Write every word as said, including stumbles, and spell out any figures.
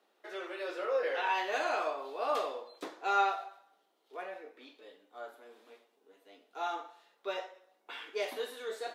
Doing videos earlier. I know. Whoa. Uh, why do I hear beeping? Oh, that's my, my, my thing. Um, but, yeah, so this is a receptacle.